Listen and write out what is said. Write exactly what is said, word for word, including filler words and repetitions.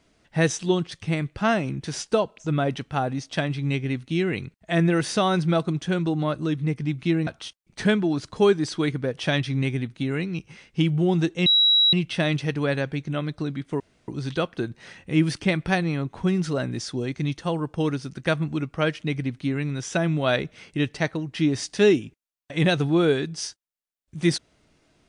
has launched a campaign to stop the major parties changing negative gearing. And there are signs Malcolm Turnbull might leave negative gearing. Turnbull was coy this week about changing negative gearing. He warned that any, any change had to add up economically before it was adopted. He was campaigning on Queensland this week, and he told reporters that the government would approach negative gearing in the same way it had tackled G S T. In other words, this